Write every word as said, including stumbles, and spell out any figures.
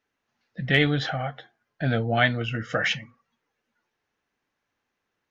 The day was hot, and the wine was refreshing.